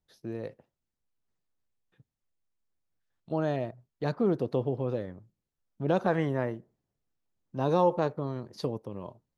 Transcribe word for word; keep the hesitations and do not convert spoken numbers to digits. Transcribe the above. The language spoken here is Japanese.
それで、もうね、ヤクルト東邦だよ。村上いない。長岡君、ショートの。